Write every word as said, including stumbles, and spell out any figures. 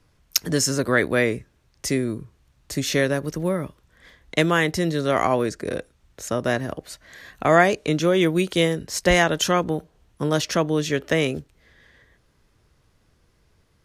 this is a great way to to share that with the world. And my intentions are always good, so that helps. All right, enjoy your weekend. Stay out of trouble, unless trouble is your thing.